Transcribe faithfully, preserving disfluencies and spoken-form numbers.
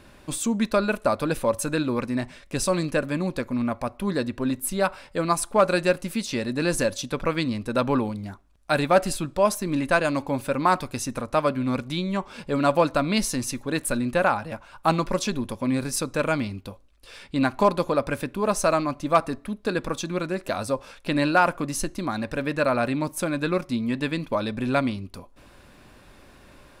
Ho subito allertato le forze dell'ordine, che sono intervenute con una pattuglia di polizia e una squadra di artificieri dell'esercito proveniente da Bologna. Arrivati sul posto, i militari hanno confermato che si trattava di un ordigno e una volta messa in sicurezza l'intera area, hanno proceduto con il risotterramento. In accordo con la prefettura saranno attivate tutte le procedure del caso, che nell'arco di settimane prevederà la rimozione dell'ordigno ed eventuale brillamento.